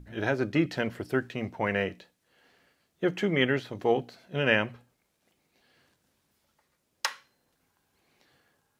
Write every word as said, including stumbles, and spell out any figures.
It has a D ten for thirteen point eight. You have two meters, a volt, and an amp.